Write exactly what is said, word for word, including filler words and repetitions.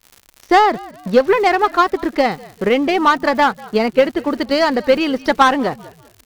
Sir, எவ்வளவு நேரமா காத்துட்டு இருக்கேன். ரெண்டே மாத்திரை தான். எனக்கு எடுத்து கொடுத்துட்டு அந்த பெரிய லிஸ்ட பாருங்க.